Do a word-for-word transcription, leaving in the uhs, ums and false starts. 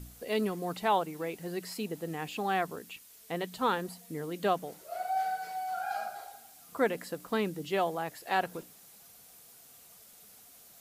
The annual mortality rate has exceeded the national average, and at times nearly double. Critics have claimed the jail lacks adequate